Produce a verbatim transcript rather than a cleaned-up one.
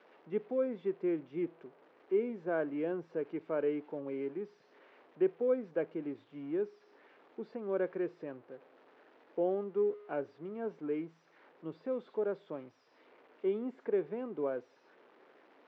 Depois de ter dito, eis a aliança que farei com eles, depois daqueles dias, o Senhor acrescenta, pondo as minhas leis nos seus corações e inscrevendo-as